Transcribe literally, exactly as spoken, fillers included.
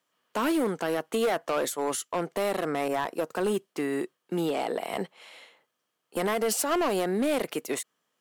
Tajunta ja tietoisuus on termejä, jotka liittyy mieleen. Ja näiden sanojen merkitys